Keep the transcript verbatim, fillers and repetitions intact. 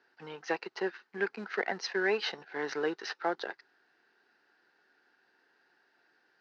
an executive looking for inspiration for his latest project.